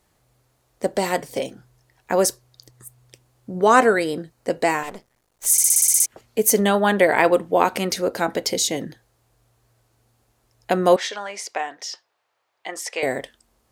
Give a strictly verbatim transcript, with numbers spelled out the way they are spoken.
the bad thing. I was watering the bad. It's a no wonder I would walk into a competition emotionally spent and scared.